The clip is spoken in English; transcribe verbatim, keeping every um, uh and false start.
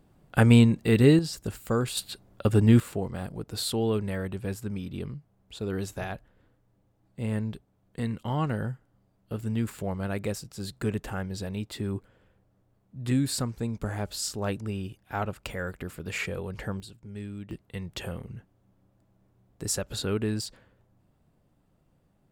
I mean, it is the first of the new format with the solo narrative as the medium, so there is that. And in honor of the new format, I guess it's as good a time as any to do something perhaps slightly out of character for the show in terms of mood and tone. This episode is